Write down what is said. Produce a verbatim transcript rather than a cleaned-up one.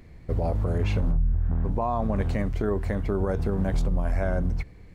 of operation. The bomb, when it came through, it came through right through next to my head.